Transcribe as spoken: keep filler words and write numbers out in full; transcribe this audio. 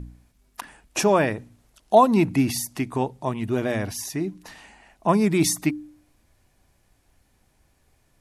Cioè ogni distico, ogni due versi, ogni distico